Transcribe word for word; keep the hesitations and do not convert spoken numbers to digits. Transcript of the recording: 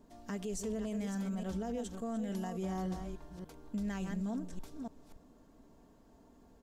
Aquí estoy delineándome los labios con el labial Night Month.